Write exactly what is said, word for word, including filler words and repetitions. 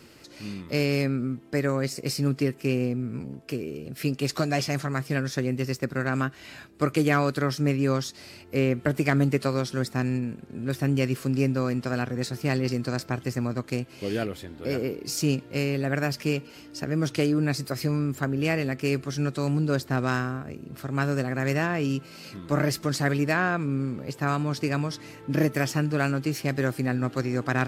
Mm. Eh, pero es, es inútil que, que, en fin, que esconda esa información a los oyentes de este programa, porque ya otros medios, eh, prácticamente todos lo están, lo están ya difundiendo en todas las redes sociales y en todas partes, de modo que... Pues ya lo siento. Ya. Eh, sí, eh, la verdad es que sabemos que hay una situación familiar en la que pues no todo el mundo estaba informado de la gravedad y mm. por responsabilidad estábamos, digamos, retrasando la noticia, pero al final no ha podido parar